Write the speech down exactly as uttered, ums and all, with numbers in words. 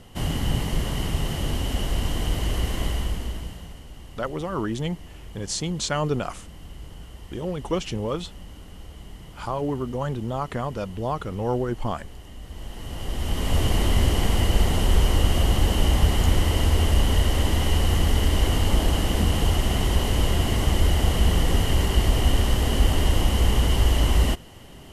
That was our reasoning, and it seemed sound enough. The only question was how we were going to knock out that block of Norway pine.